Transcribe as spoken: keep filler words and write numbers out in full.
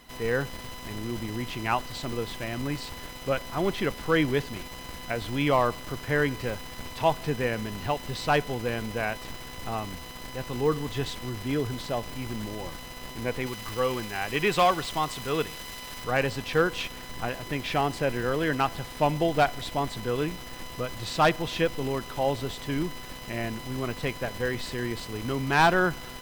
there, and we will be reaching out to some of those families. But I want you to pray with me as we are preparing to talk to them and help disciple them, that um, that the Lord will just reveal himself even more, and that they would grow in that. It is our responsibility, right, as a church. I, I think Sean said it earlier, not to fumble that responsibility, but discipleship the Lord calls us to, and we want to take that very seriously. No matter